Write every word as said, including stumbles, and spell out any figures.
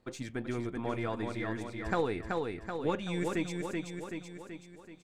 what she's been doing with the money all these years. Tell me, tell me, what do you think? You think? You think? You think?